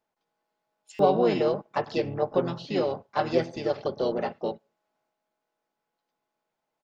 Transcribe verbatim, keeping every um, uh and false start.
Su abuelo, a quien no conoció, había sido fotógrafo.